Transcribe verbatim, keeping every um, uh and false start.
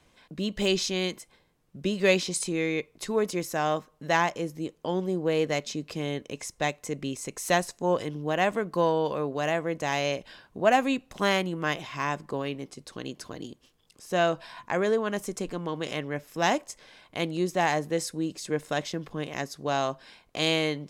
Be patient. Be gracious to your, towards yourself. That is the only way that you can expect to be successful in whatever goal or whatever diet, whatever plan you might have going into twenty twenty. So I really want us to take a moment and reflect and use that as this week's reflection point as well. And